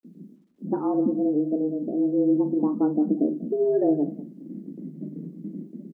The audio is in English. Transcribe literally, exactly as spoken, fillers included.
to all the divinity believers, and we have some backlogged episodes too. Those are